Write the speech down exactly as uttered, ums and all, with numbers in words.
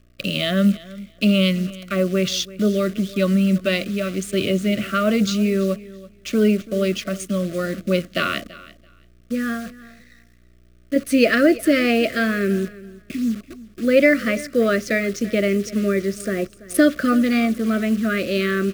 am, and I wish the Lord could heal me, but he obviously isn't. How did you truly, fully trust in the Lord with that? Yeah. Let's see. I would say um, later high school, I started to get into more just like self-confidence and loving who I am.